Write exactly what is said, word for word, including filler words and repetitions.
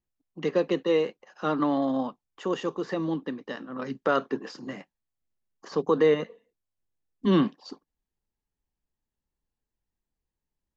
出かけて、あの、朝食専門店みたいなのがいっぱいあってですね、そこで、うん、そ